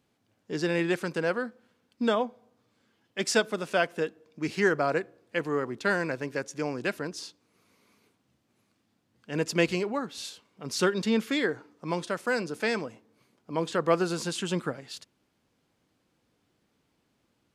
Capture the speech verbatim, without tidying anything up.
Is it any different than ever? No, except for the fact that we hear about it everywhere we turn. I think that's the only difference. And it's making it worse. Uncertainty and fear amongst our friends, a family, amongst our brothers and sisters in Christ.